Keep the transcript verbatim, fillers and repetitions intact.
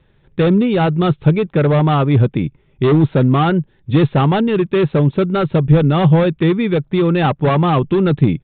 તેમની યાદમાં સ્થગિત કરવામાં આવી હતી. એવું સન્માન જે સામાન્ય રીતે સંસદના સભ્ય ન હોય તેવી વ્યક્તિઓને આપવામાં આવતું નથી.